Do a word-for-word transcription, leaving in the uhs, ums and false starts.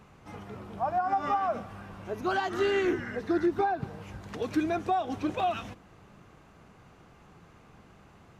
Allez, à la balle! Let's go, Ladji! Let's go, defense! Recule même pas, recule pas!